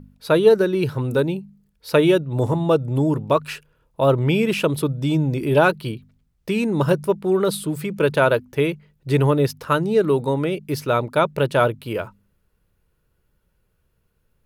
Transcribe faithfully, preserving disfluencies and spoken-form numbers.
सैयद अली हमदनी, सैयद मुहम्मद नूर बख्श और मीर शमसुद्दीन इराकी तीन महत्वपूर्ण सूफ़ी प्रचारक थे जिन्होंने स्थानीय लोगों में इस्लाम का प्रचार किया।